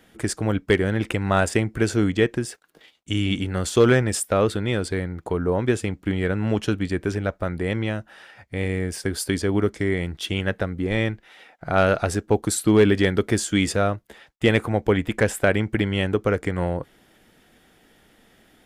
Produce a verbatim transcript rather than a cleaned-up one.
que es como el periodo en el que más se ha impreso billetes. Y, y no solo en Estados Unidos, en Colombia se imprimieron muchos billetes en la pandemia. eh, estoy estoy seguro que en China también. Ah, hace poco estuve leyendo que Suiza tiene como política estar imprimiendo para que no